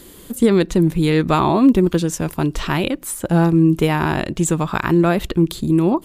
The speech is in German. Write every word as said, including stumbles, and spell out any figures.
Hier mit Tim Fehlbaum, dem Regisseur von Tides, ähm, der diese Woche anläuft im Kino.